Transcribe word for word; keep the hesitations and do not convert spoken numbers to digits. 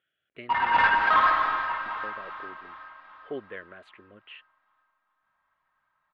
Standing in the he called out boldly, "Hold there, Master Much."